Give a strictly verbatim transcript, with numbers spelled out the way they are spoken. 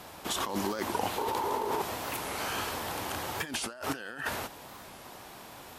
It's called the leg roll. Pinch that there.